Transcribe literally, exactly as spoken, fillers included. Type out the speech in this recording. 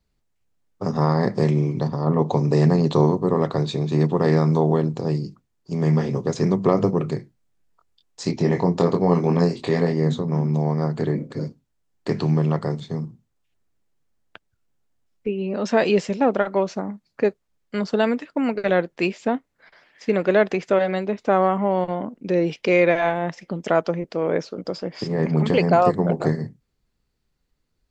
Ajá, el, ajá, lo condenan y todo, pero la canción sigue por ahí dando vueltas y, y me imagino que haciendo plata porque si tiene contrato con alguna disquera y eso, no, no van a querer que, que tumben la canción. Sí, o sea, y esa es la otra cosa, que no solamente es como que el artista, sino que el artista obviamente está bajo de disqueras y contratos y todo eso, Y entonces hay es mucha gente complicado, como ¿verdad? que,